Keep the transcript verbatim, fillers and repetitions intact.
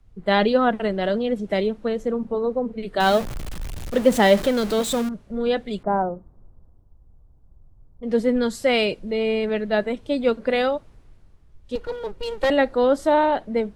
Universitarios o arrendar a universitarios puede ser un poco complicado porque sabes que no todos son muy aplicados. Entonces, no sé, de verdad es que yo creo que como pinta la cosa, de